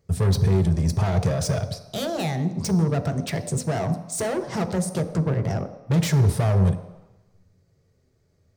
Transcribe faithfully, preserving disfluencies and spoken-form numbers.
the first page of these podcast apps. And to move up on the charts as well. So help us get the word out. Make sure to follow it